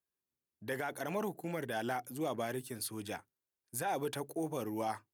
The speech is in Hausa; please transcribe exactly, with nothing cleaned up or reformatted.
Daga ƙaramar hukumar Dala zuwa barikin soja, za a bi ta ƙofar ruwa